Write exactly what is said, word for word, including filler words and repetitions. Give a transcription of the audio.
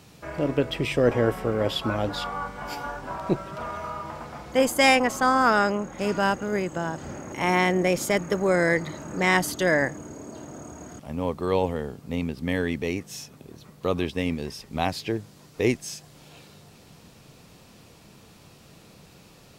A little bit too short hair for us mods. They sang a song, Hey Bop-a-Ree-Bop, and they said the word master. I know a girl, her name is Mary Bates. His brother's name is Master Bates.